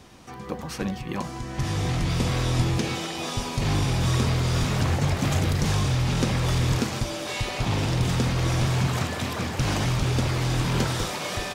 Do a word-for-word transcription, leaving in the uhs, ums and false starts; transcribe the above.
Pas pour ça, les cuillères.